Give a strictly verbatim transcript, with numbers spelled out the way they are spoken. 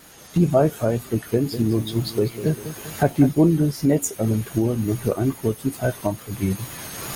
Die Wi-Fi-Frequenzennutzungsrechte hat die Bundesnetzagentur nur für einen kurzen Zeitraum vergeben.